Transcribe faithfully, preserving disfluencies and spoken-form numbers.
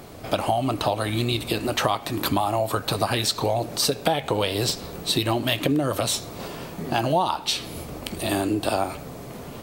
at home and told her, you need to get in the truck and come on over to the high school, sit back a ways so you don't make him nervous, and watch. And uh,